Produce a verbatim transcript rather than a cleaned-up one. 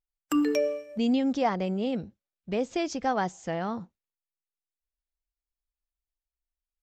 민윤기 아내님, 메시지가 왔어요.